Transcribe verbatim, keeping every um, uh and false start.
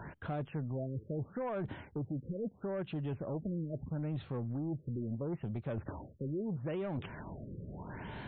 cut your grass so short. If you cut it short, you're just opening up openings for weeds to be invasive, because the weeds, they don't